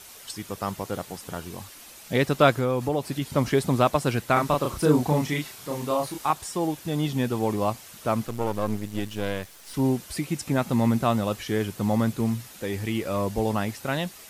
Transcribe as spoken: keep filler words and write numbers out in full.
si to Tampa teda postražila. Je to tak, bolo cítiť v tom šiestom zápase, že Tampa to chce ukončiť, tomu Dallasu absolútne nič nedovolila. Tam to bolo veľmi vidieť, že sú psychicky na to momentálne lepšie, že to momentum tej hry bolo na ich strane.